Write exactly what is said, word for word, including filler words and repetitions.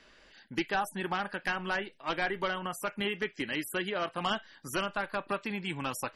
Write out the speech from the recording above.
विकास निर्माणका कामलाई अगाडि बढ़ाउन सक्ने व्यक्ति नै सही अर्थमा जनताका प्रतिनिधि हुन सक्छ।